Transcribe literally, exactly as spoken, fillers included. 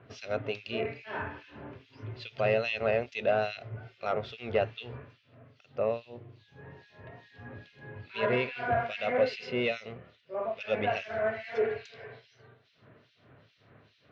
sangat tinggi supaya layang-layang tidak langsung jatuh atau miring pada posisi yang berlebihan.